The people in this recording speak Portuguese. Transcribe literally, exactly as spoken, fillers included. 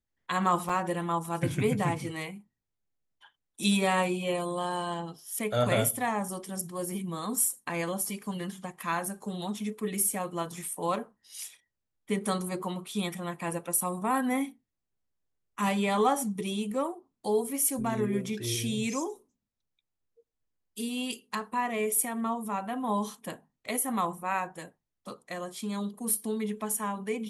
A malvada era malvada de verdade, né? E aí ela Aham. sequestra as outras duas irmãs, aí elas ficam dentro da casa com um monte de policial do lado de fora, tentando ver como que entra na casa pra salvar, né? Aí elas brigam, ouve-se o barulho Meu de Deus. tiro e aparece a malvada morta. Essa malvada, to- ela tinha um costume de passar o dedinho